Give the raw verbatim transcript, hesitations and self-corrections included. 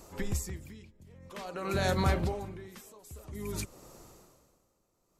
P C V, God don't let my bone use